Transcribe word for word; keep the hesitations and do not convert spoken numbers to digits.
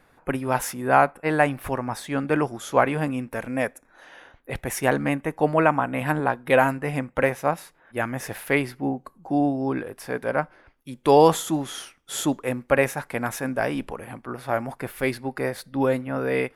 privacidad en la información de los usuarios en Internet, especialmente cómo la manejan las grandes empresas, llámese Facebook, Google, etcétera, y todas sus subempresas que nacen de ahí. Por ejemplo, sabemos que Facebook es dueño de